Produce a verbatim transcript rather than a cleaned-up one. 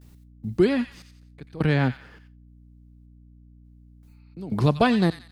Б, которая, ну, глобально